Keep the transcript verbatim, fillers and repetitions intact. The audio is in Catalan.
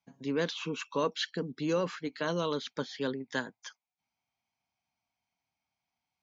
Diversos cops campió africà de l'especialitat.